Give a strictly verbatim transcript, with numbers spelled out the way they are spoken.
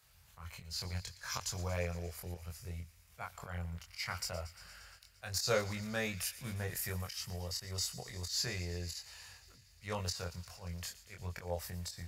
tracking, so we had to cut away an awful lot of the background chatter, and so we made we made it feel much smaller. So you'll, what you'll see is, beyond a certain point, it will go off into